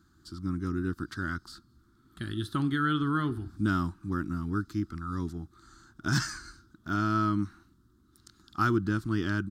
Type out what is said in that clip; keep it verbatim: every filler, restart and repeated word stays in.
This is going to go to different tracks. Okay, just don't get rid of the Roval. No, we're no, we're keeping the Roval. um, I would definitely add